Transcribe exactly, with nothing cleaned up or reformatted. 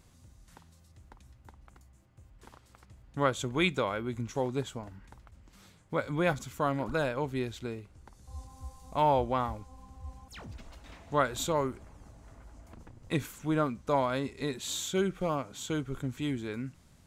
Right, so we die, we control this one. We have to throw him up there, obviously. Oh, wow. Right, so if we don't die, it's super, super confusing.